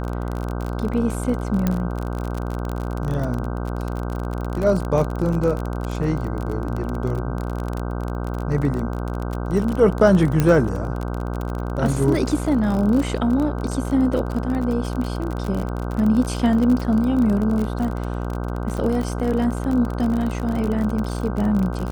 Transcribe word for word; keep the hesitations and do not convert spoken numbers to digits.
gibi hissetmiyorum. Yani biraz baktığımda şey gibi böyle yirmi dört, ne bileyim, yirmi dört bence güzel ya. Bence aslında o... iki sene olmuş ama iki senede o kadar değişmişim ki hani hiç kendimi tanıyamıyorum. O yüzden mesela o yaşta evlensem muhtemelen şu an evlendiğim kişiyi beğenmeyecektim.